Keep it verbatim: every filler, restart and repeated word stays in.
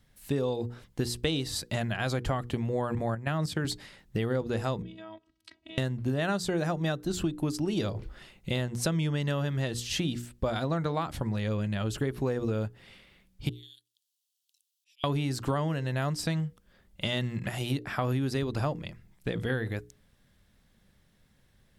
fill the space. And as I talked to more and more announcers, they were able to help me out. And the announcer that helped me out this week was Leo. And some of you may know him as Chief, but I learned a lot from Leo, and I was grateful able to hear how he's grown in announcing and he, how he was able to help me. They're very good.